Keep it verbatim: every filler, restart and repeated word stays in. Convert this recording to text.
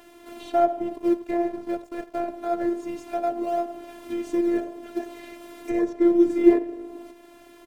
Chapitre quinze, verset vingt à vingt-six, à la gloire du Seigneur. Est-ce que vous y êtes?